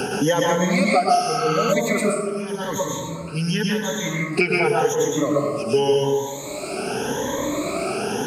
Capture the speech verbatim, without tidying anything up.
Ja bym nie patrzył, mówić o wartości i nie bym tych wartości bronić, bo